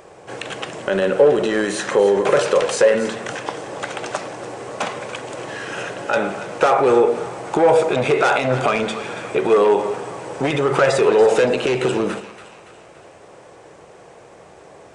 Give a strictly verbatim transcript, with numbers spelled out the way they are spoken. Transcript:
And then all we do is call request.send, and that will go off and hit that endpoint. It will read the request, it will authenticate because we've